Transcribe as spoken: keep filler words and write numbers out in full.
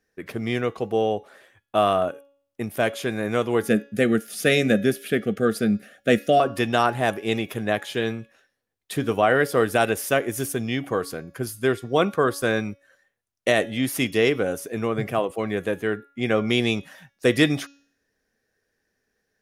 communicable uh, infection. In other words, that they were saying that this particular person they thought did not have any connection to the virus, or is that a sec- is this a new person? Because there's one person at U C Davis in Northern California that they're, you know, meaning they didn't